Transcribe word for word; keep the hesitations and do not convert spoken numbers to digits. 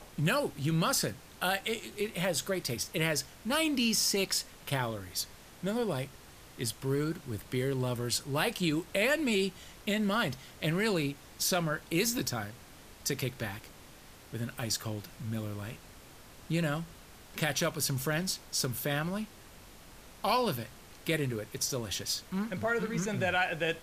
No, you mustn't. Uh, it, it has great taste. It has ninety-six calories. Miller Lite is brewed with beer lovers like you and me in mind. And really, summer is the time to kick back with an ice-cold Miller Lite. You know, catch up with some friends, some family, all of it. Get into it. It's delicious. Mm-hmm. And part of the reason mm-hmm. that I that